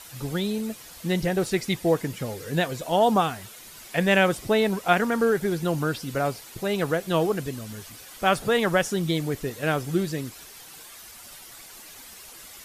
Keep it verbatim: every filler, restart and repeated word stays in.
green Nintendo sixty-four controller, and that was all mine. And then I was playing, I don't remember if it was No Mercy, but I was playing a, re- no, it wouldn't have been No Mercy, but I was playing a wrestling game with it, and I was losing.